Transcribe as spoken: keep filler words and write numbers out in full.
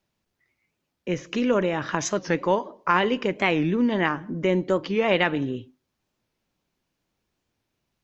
Ezki-lorea jasotzeko ahalik eta ilunena den tokia erabili.